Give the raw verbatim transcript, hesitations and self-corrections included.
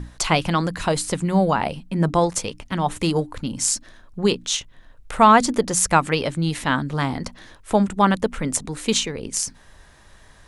taken on the coasts of Norway, in the Baltic and off the Orkneys, which, prior to the discovery of Newfoundland, formed one of the principal fisheries.